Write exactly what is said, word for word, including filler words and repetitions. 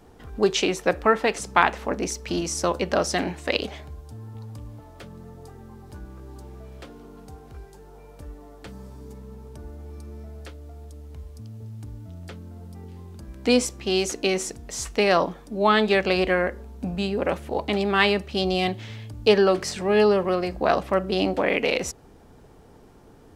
which is the perfect spot for this piece so it doesn't fade. This piece is still, one year later, beautiful, and in my opinion, it looks really, really well for being where it is.